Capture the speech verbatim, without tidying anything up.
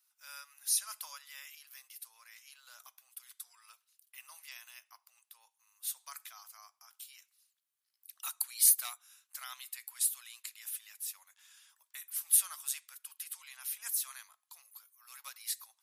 ehm, se la toglie il venditore, il, appunto il tool, e non viene appunto mh, sobbarcata a chi acquista tramite questo link di affiliazione. E funziona così per tutti i tool in affiliazione, ma comunque lo ribadisco,